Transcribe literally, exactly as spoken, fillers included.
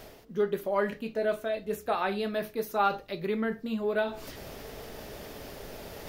जो डिफॉल्ट की तरफ है, जिसका आईएमएफ के साथ एग्रीमेंट नहीं हो रहा।